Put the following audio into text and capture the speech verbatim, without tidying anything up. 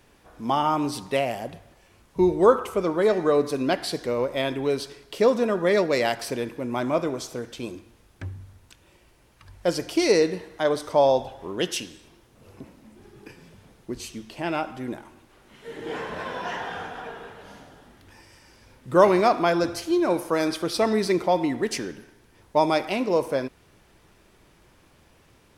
Mom's dad, who worked for the railroads in Mexico and was killed in a railway accident when my mother was thirteen. As a kid, I was called Richie, which you cannot do now. Growing up, my Latino friends for some reason called me Richard, while my Anglo friends